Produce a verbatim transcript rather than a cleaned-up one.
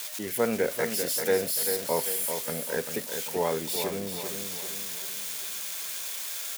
Even the existence of an ethnic coalition